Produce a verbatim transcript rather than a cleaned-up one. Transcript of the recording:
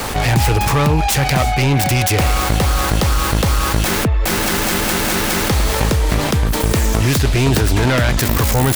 And for the pro, check out Beams D J. Use the Beams as an interactive performance